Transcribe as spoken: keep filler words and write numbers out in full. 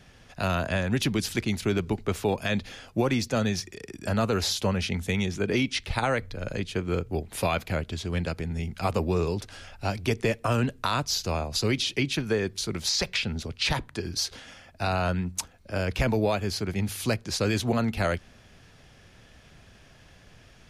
Uh, and Richard was flicking through the book before, and what he's done is another astonishing thing is that each character, each of the well five characters who end up in the other world, uh, get their own art style. So each each of their sort of sections or chapters, um, uh, Campbell White has sort of inflected. So there's one character.